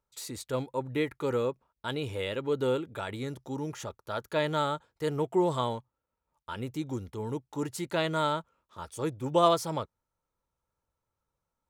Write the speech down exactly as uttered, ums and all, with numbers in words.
System update करप आनी हेर बदल गाडयेंत करूंक शकतात काय ना तें नकळो हांव, आनी ती गुंतवणूक करची काय ना हाचोय दुबाव आसा म्हाका.